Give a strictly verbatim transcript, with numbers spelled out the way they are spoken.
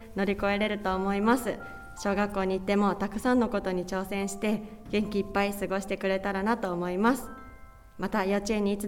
乗り越えれると思います。小学校に行ってもたくさんのことに挑戦して元気いっぱい過ごしてくれたらなと思います。また幼稚園にいつ